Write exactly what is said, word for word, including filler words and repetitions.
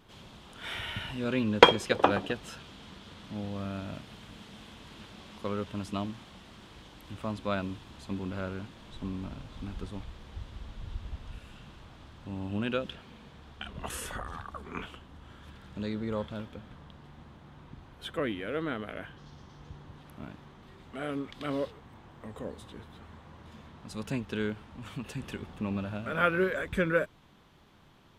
Jag ringde till Skatteverket och eh, kollade upp hennes namn. Det fanns bara en som bodde här som, som hette så. Och hon är död. Men vad fan? Hon ligger begravd här uppe. Skojar du med mig det? Nej. Men, men vad, vad konstigt. Alltså vad tänkte du, vad tänkte du uppnå med det här? Men hade du, kunde du...